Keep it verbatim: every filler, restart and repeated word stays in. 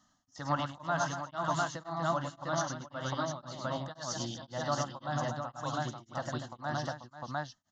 C'est bon les fromages, non, justement, non, les fromages, je connais pas les noms, je connais pas les noms, il adore les fromages, il adore la foyer, des tas de fromages, des fromages.